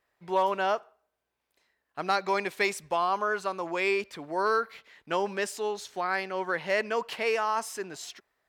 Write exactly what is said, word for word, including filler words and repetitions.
blown up. I'm not going to face bombers on the way to work. No missiles flying overhead. No chaos in the street.